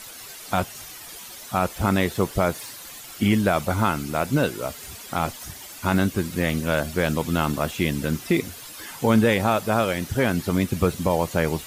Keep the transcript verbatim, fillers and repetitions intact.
att, att han är så pass illa behandlad nu att, att han inte längre vänder den andra kinden till. Och det här, det här är en trend som inte bara säger hos